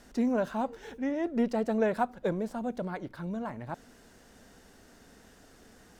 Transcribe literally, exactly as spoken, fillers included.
จริงเหรอครับนี่ดีใจจังเลยครับเออไม่ทราบว่าจะมาอีกครั้งเมื่อไหร่นะครับ